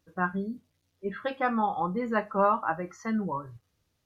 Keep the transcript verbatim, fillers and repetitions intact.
Paris est fréquemment en désaccord avec Seinwald.